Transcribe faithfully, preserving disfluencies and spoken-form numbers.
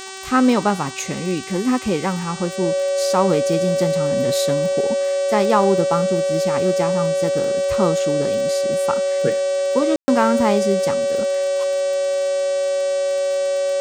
它没有办法痊愈，可是它可以让它恢复稍微接近正常人的生活，在药物的帮助之下，又加上这个特殊的饮食法。对，不过就像刚刚蔡医师讲的，